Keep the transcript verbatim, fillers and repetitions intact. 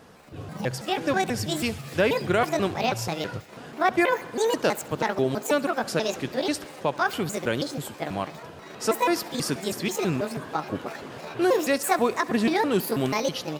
Эксперты в этой связи дают гражданам ряд советов. Во-первых, не метаться по торговому центру, как советский турист, попавший в заграничный супермаркет. Составить список действительно нужных покупок. Ну и взять с собой определенную сумму наличными,